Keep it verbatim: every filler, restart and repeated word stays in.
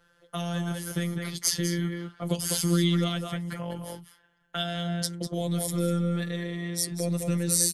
I think two. I've got three that I think of, and one of them is one of them is